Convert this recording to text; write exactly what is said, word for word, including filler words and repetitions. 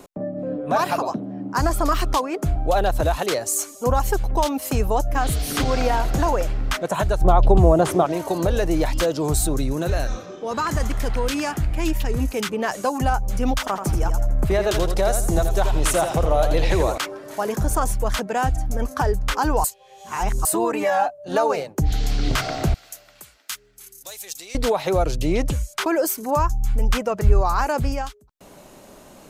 مرحبا، أنا سماح الطويل وأنا فلاح الياس، نرافقكم في بودكاست سوريا لوين. نتحدث معكم ونسمع منكم ما الذي يحتاجه السوريون الآن، وبعد الدكتاتورية كيف يمكن بناء دولة ديمقراطية. في هذا البودكاست نفتح مساحة حرة للحوار ولقصص وخبرات من قلب الوطن. سوريا لوين، ضيف جديد وحوار جديد كل أسبوع من دي دبليو عربية.